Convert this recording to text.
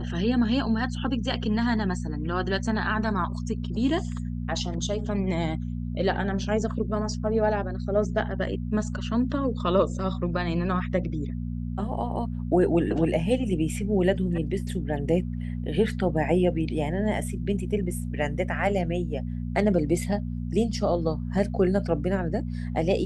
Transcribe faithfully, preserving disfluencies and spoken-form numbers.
فهي ما هي امهات صحابك دي اكنها انا مثلا، اللي هو دلوقتي انا قاعده مع اختي الكبيره عشان شايفه ان لا انا مش عايزه اخرج بقى مع صحابي والعب، انا خلاص بقى بقيت ماسكه شنطه وخلاص هخرج بقى لان انا واحده كبيره. اه اه اه و- وال- والاهالي اللي بيسيبوا ولادهم يلبسوا براندات غير طبيعيه، بي... يعني انا اسيب بنتي تلبس براندات عالميه انا بلبسها؟ ليه؟ ان شاء الله هل كلنا اتربينا على ده؟ الاقي